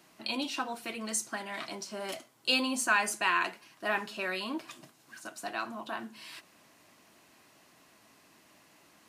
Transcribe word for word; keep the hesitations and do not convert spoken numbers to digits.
Any trouble fitting this planner into any size bag that I'm carrying. It's upside down the whole time.